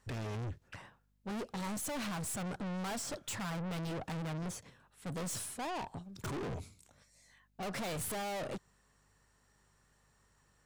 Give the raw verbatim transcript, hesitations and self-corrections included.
B. We also have some must-try menu items for this fall. Cool. Okay, so